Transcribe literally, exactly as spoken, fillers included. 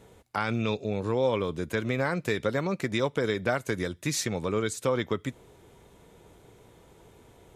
hanno un ruolo determinante. Parliamo anche di opere d'arte di altissimo valore storico e pittorico.